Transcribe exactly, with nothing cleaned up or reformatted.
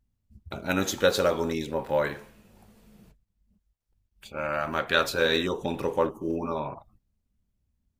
A noi ci piace l'agonismo poi. Cioè, a me piace io contro qualcuno.